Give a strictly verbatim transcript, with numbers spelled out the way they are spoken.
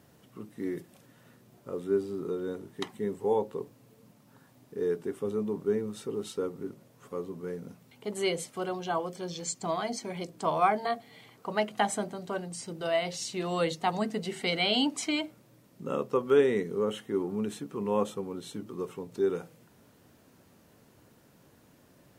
porque às vezes a gente, quem volta é, tem fazendo o bem, você recebe, faz o bem, né? Quer dizer, se foram já outras gestões, o senhor retorna. Como é que está Santo Antônio do Sudoeste hoje? Está muito diferente? Não, também, eu acho que o município nosso é o município da fronteira